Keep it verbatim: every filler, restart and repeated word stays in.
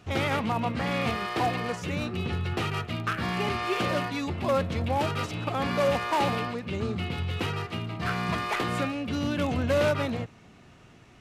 Am I'm a man on the scene. I can give you what you want. Just come go home with me. I got some good old love in it.